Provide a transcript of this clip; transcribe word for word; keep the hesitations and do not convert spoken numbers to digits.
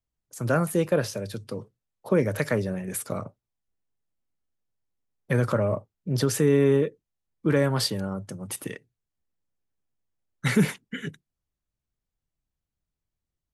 その男性からしたらちょっと声が高いじゃないですか。いや、だから、女性、羨ましいなって思ってて。